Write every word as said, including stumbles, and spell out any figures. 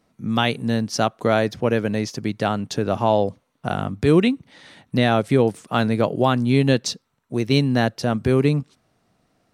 maintenance, upgrades, whatever needs to be done to the whole um, building. Now, if you've only got one unit within that um, building,